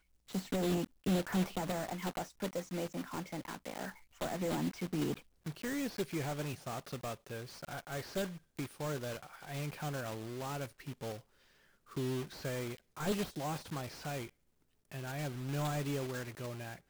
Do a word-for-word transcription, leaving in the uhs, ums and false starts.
just really, you know, come together and help us put this amazing content out there for everyone to read. I'm curious if you have any thoughts about this. I, I said before that I encounter a lot of people who say, I just lost my site and I have no idea where to go next.